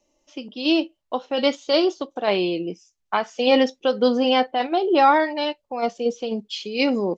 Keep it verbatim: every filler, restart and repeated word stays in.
conseguir oferecer isso para eles. Assim, eles produzem até melhor, né? Com esse incentivo.